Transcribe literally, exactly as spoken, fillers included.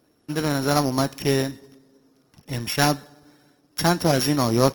به نظرم اومد که امشب چند تا از این آیات